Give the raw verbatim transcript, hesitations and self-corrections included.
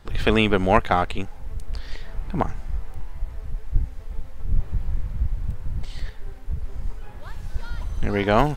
Feeling even more cocky. Come on. Here we go.